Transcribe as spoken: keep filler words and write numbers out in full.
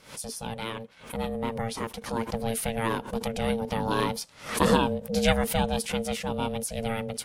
to slow down, and then the members have to collectively figure out what they're doing with their lives. Um, did you ever feel those transitional moments either in between